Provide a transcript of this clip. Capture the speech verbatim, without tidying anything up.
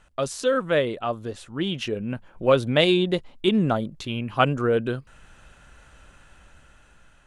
A survey of this region was made in nineteen hundred.